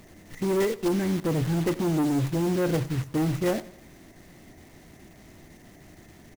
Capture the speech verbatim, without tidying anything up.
exhibe una interesante combinación de resistencia